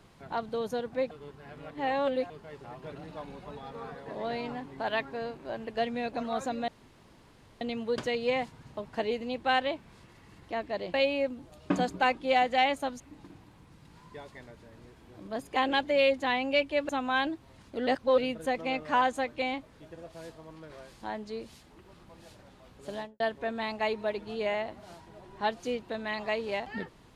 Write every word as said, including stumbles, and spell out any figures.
अब दो सौ रुपये है गर्मी का मौसम आ रहा है, वही ना फर्क। गर्मियों के मौसम में नींबू चाहिए और खरीद नहीं पा रहे, क्या करें भाई, सस्ता किया जाए सब। क्या कहना चाहेंगे? बस कहना तो यही चाहेंगे कि सामान खरीद सकें, खा सकें। हाँ जी, सिलेंडर पे महंगाई बढ़ गई है, हर चीज़ पे महंगाई है।